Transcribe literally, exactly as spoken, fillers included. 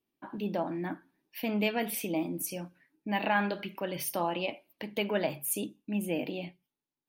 di donna, fendeva il silenzio, narrando piccole storie, pettegolezzi, miserie.